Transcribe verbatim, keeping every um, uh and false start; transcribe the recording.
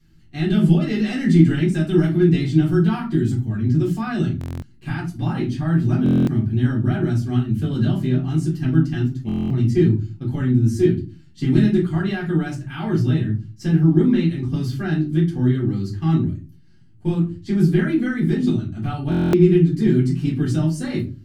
and avoided energy drinks at the recommendation of her doctors, according to the filing. Cat's Body charged Lemon from a Panera Bread restaurant in Philadelphia on September tenth, twenty twenty-two, according to the suit. She went into cardiac arrest hours later, said her roommate and close friend, Victoria Rose Conroy. Quote, she was very, very vigilant about what she needed to do to keep herself safe.